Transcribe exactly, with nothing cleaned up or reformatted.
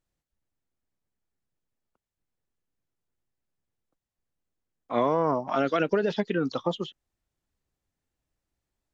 اه، انا انا كل ده فاكر ان التخصص